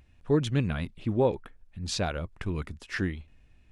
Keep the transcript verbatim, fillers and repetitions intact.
Towards midnight, he woke and sat up to look at the tree.